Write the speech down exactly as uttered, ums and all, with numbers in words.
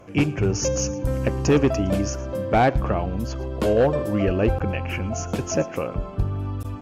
interests, activities, backgrounds, or real-life connections, et cetera.